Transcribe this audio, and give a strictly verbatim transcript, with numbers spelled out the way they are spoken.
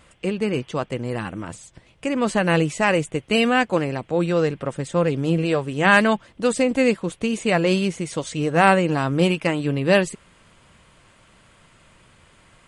el derecho a tener armas. Queremos analizar este tema con el apoyo del profesor Emilio Viano, docente de Justicia, Leyes y Sociedad en la American University.